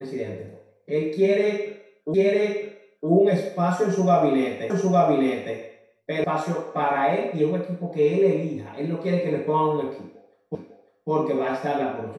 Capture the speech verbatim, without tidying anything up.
presidente. Él quiere, quiere un espacio en su gabinete, en su gabinete, pero espacio para él y un equipo que él elija. Él no quiere que le pongan un equipo, porque va a estar la corrupción.